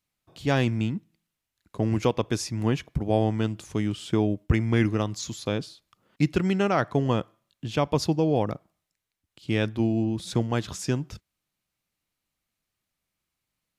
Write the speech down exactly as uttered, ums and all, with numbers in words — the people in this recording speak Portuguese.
que há em mim, com o J P Simões, que provavelmente foi o seu primeiro grande sucesso, e terminará com a Já Passou da Hora, que é do seu mais recente